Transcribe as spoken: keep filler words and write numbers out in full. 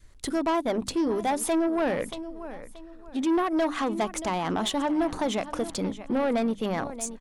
to go by them, too, without saying a word. You do not know how vexed I am. I shall have no pleasure at Clifton, nor in anything else.